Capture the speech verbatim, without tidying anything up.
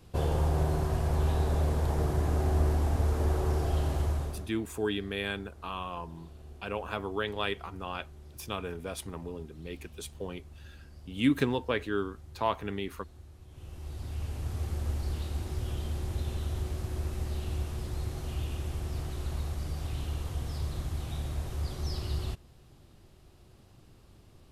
to do for you, man. Um, I don't have a ring light. I'm not, it's not an investment I'm willing to make at this point. You can look like you're talking to me from